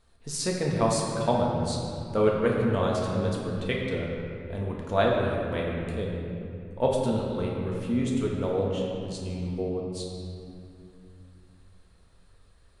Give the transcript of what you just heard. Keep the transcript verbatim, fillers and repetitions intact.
His second House of Commons, though it recognised him as protector and would gladly have made him king, obstinately refused to acknowledge his new lords.